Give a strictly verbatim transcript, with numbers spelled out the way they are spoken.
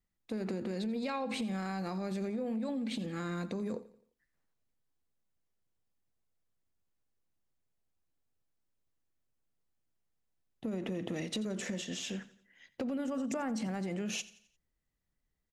对对对，什么药品啊，然后这个用用品啊都有。对对对，这个确实是，都不能说是赚钱了，简直就是